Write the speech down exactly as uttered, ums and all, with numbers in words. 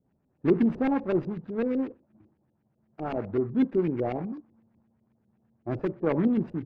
L'épicentre est situé à de Buckingham, un secteur municipal